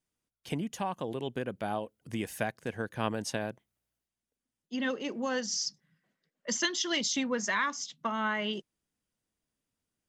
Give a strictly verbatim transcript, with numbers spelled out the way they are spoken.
Can you talk a little bit about the effect that her comments had? You know, it was essentially she was asked by